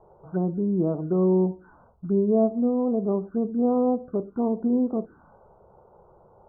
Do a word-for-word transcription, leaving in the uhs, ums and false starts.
Billardo, Billardo, la danse bien, toi tant pis,